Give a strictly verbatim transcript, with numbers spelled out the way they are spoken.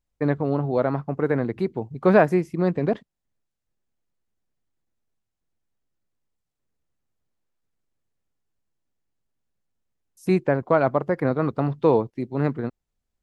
tener como una jugada más completa en el equipo y cosas así, ¿sí me voy a entender? Sí, tal cual. Aparte de que nosotros anotamos todo. Tipo, un ejemplo,